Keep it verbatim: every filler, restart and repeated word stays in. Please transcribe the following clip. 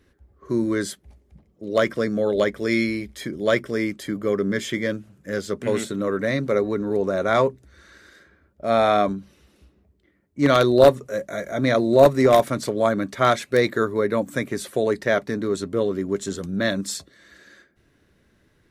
who is likely more likely to likely to go to Michigan as opposed mm-hmm. to Notre Dame, but I wouldn't rule that out. Um, you know, I love. I, I mean, I love the offensive lineman Tosh Baker, who I don't think has fully tapped into his ability, which is immense.